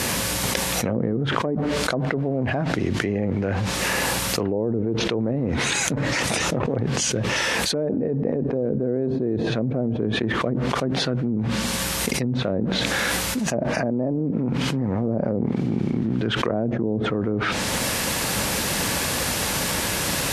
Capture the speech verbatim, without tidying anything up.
you know, it was quite comfortable and happy being the the lord of its domain. so it's uh, so it, it, it, there, there is these, sometimes there's these quite quite sudden insights, uh, and then you know um, this gradual sort of